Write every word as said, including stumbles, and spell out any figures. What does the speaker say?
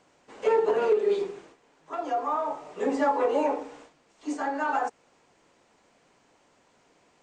Hébreu, lui. Premièrement, nous nous en connaissons qui s'en là.